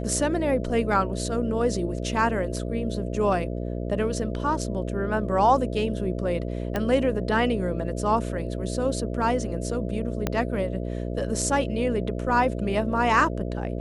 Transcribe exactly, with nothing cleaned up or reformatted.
The seminary playground was so noisy with chatter and screams of joy that it was impossible to remember all the games we played, and later the dining room and its offerings were so surprising and so beautifully decorated that the sight nearly deprived me of my appetite.